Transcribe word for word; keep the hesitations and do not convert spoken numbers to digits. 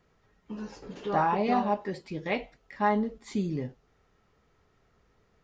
Daher hat es direkt keine Ziele.